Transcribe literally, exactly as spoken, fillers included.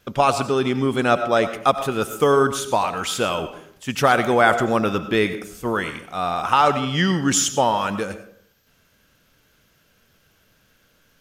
the possibility of moving up like up to the third spot or so to try to go after one of the big three. Uh, how do you respond